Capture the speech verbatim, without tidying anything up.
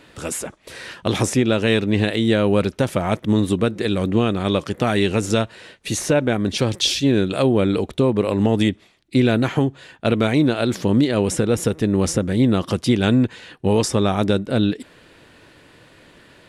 غزة. الحصيلة غير نهائية وارتفعت منذ بدء العدوان على قطاع غزة في السابع من شهر تشرين الأول أكتوبر الماضي إلى نحو أربعين ألف ومئة وثلاثة وسبعين قتيلا، ووصل عدد ال